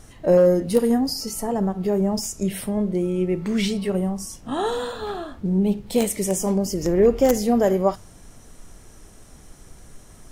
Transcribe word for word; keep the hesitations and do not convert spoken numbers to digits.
Euh, Duriance, c'est ça, la marque Duriance. Ils font des bougies Duriance. Oh, mais qu'est-ce que ça sent bon. Si vous avez l'occasion d'aller voir